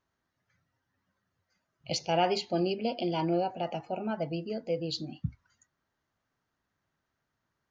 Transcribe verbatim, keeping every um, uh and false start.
Estará disponible en la nueva plataforma de vídeo de Disney.